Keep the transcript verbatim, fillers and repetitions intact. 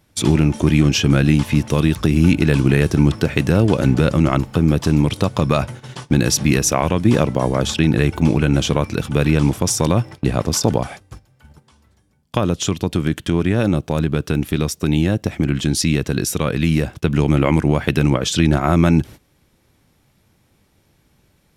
مسؤول كوري شمالي في طريقه إلى الولايات المتحدة، وأنباء عن قمة مرتقبة. من اس بي اس عربي أربعة وعشرين إليكم أولى النشرات الإخبارية المفصلة لهذا الصباح. قالت شرطة فيكتوريا أن طالبة فلسطينية تحمل الجنسية الإسرائيلية تبلغ من العمر واحد وعشرين عاما